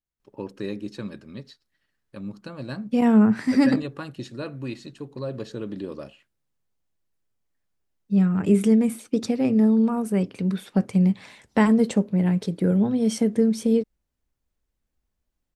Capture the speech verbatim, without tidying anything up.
ortaya geçemedim hiç. Ya muhtemelen Ya paten yapan kişiler bu işi çok kolay başarabiliyorlar. ya izlemesi bir kere inanılmaz zevkli buz pateni. Ben de çok merak ediyorum ama yaşadığım şehir